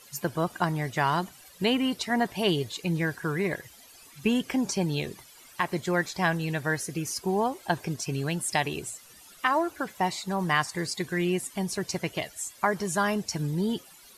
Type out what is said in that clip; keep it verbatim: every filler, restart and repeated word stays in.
Is the book on your job? Maybe turn a page in your career. Be continued at the Georgetown University School of Continuing Studies. Our professional master's degrees and certificates are designed to meet,